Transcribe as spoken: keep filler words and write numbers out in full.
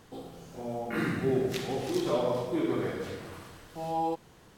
어, 뭐, 어, 그렇죠. 그래, 그래. 어,